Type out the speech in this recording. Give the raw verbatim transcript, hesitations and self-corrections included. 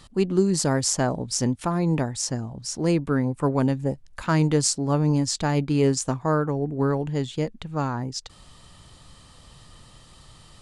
we'd lose ourselves and find ourselves laboring for one of the kindest, lovingest ideas the hard old world has yet devised.